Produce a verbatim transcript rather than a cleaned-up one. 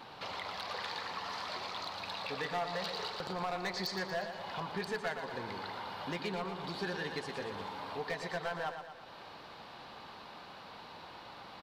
तो देखा आपने, तो हमारा नेक्स्ट स्टेप है, हम फिर से पैड पकड़ेंगे, लेकिन हम दूसरे तरीके से करेंगे। वो कैसे करना है मैं आप